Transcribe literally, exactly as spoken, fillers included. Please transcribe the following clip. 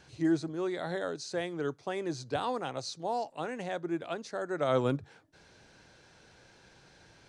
Here's Amelia Earhart saying that her plane is down on a small, uninhabited, uncharted island.